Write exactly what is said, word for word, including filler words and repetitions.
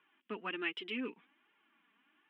But what am I to do?